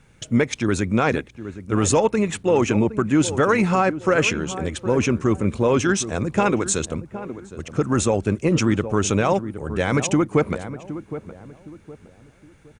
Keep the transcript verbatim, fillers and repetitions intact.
mixture is ignited. The resulting explosion will produce very high pressures in explosion-proof enclosures and the conduit system, which could result in injury to personnel or damage to equipment.